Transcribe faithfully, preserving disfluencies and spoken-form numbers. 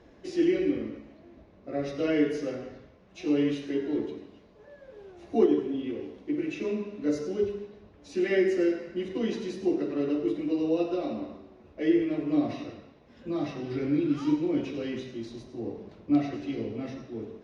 Вселенную рождается человеческая плоть, входит в нее. И причем Господь вселяется не в то естество, которое, допустим, было у Адама, а именно в наше, наше уже ныне земное человеческое естество, наше тело, нашу плоть.